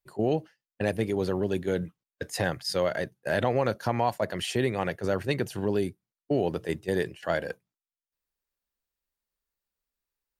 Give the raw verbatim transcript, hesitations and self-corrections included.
cool. And I think it was a really good attempt. So I, I don't want to come off like I'm shitting on it because I think it's really cool that they did it and tried it.